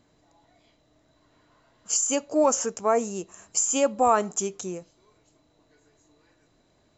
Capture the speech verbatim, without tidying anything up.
все косы твои все бантики